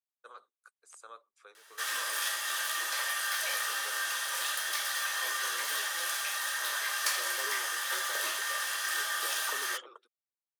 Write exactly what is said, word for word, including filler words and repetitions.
السمك السمك فايدته جامدة أوي. الجمبري ما فيهوش فايدة أوي كده، يعني كله بيشوف